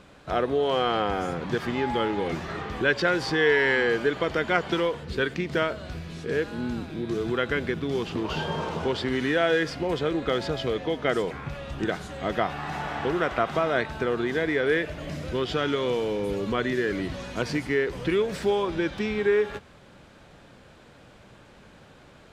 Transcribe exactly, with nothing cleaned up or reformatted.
Armó a, definiendo al gol. La chance del Pata Castro, cerquita. Eh, Huracán que tuvo sus posibilidades. Vamos a ver un cabezazo de Cócaro. Mirá, acá. Con una tapada extraordinaria de Gonzalo Marinelli. Así que triunfo de Tigre.